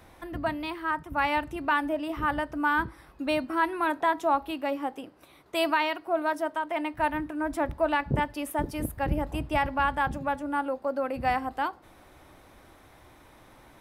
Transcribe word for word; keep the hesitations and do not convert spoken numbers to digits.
બંને હાથ વાયરથી બાંધેલી હાલતમાં બેભાન મળતા ચોંકી ગઈ હતી. તે વાયર ખોલવા જતાં તેને કરંટનો ઝટકો લાગતા ચીસાચીસ કરી હતી. ત્યારબાદ આજુબાજુના લોકો દોડી ગયા હતા.